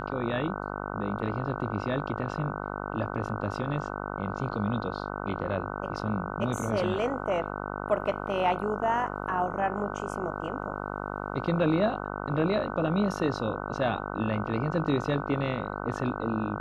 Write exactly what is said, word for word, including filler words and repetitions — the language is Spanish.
que hoy hay de inteligencia artificial que te hacen las presentaciones en cinco minutos, literal, y son muy profesionales. Excelente, porque te ayuda a ahorrar muchísimo tiempo. Es que en realidad, en realidad para mí es eso, o sea, la inteligencia artificial tiene, es el, el